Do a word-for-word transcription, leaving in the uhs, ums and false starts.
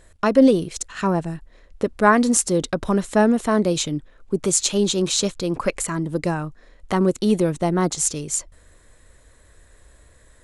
I believed, however, that Brandon stood upon a firmer foundation with this changing, shifting quicksand of a girl than with either of their majesties.